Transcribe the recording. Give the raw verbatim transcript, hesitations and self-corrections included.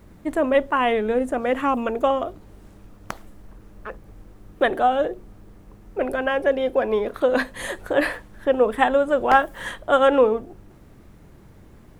ที่จะไม่ไปหรือเรื่องที่จะไม่ทำมันก็มันก็มันก็น่าจะดีกว่านี้คือคือคือหนูแค่รู้สึกว่าเออหนู